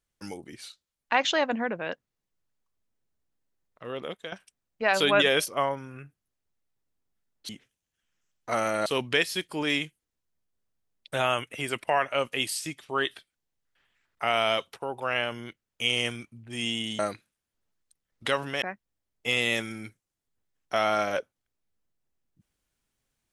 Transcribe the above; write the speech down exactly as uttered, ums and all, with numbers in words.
movies. I actually haven't heard of it. Oh, really? Okay. Yeah, So what? yes, um, uh, so basically, um, he's a part of a secret uh program in the um, government Okay. in uh